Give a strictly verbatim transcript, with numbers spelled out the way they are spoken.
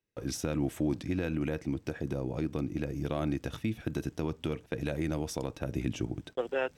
إرسال وفود إلى الولايات المتحدة وأيضا إلى إيران لتخفيف حدة التوتر، فإلى أين وصلت هذه الجهود؟ بغداد